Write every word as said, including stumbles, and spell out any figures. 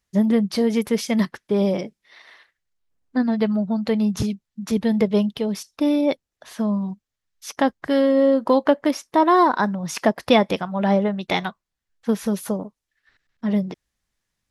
全然充実してなくて、なのでもう本当にじ、自分で勉強して、そう、資格合格したら、あの、資格手当がもらえるみたいな。そうそうそう、あるんで。